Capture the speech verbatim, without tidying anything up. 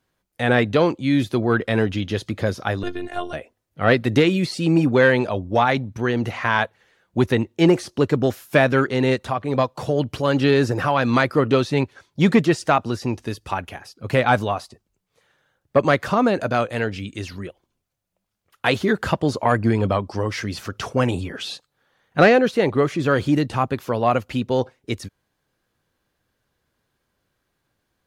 And I don't use the word energy just because I live in L A. All right. The day you see me wearing a wide brimmed hat with an inexplicable feather in it, talking about cold plunges and how I'm microdosing, you could just stop listening to this podcast. Okay. I've lost it. But my comment about energy is real. I hear couples arguing about groceries for twenty years. And I understand groceries are a heated topic for a lot of people. It's